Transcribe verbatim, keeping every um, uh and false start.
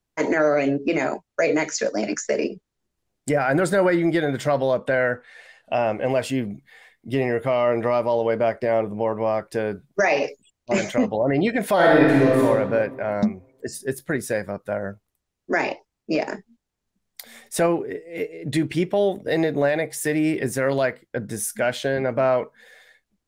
Ventnor and, you know, right next to Atlantic City. Yeah. And there's no way you can get into trouble up there um, unless you get in your car and drive all the way back down to the boardwalk to right. find trouble. I mean, you can find it if you look for it, but um, it's, it's pretty safe up there. Right. Yeah. So do people in Atlantic City, is there like a discussion about